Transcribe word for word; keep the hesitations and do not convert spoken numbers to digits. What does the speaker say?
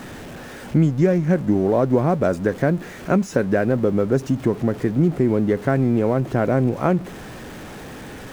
میدیای هەردوو وڵات وەها باس دەکەن ئەم سەردانە بە مەبەستی تۆکمەکردنی پەیوەندیەکانی نێوان تاران و ئان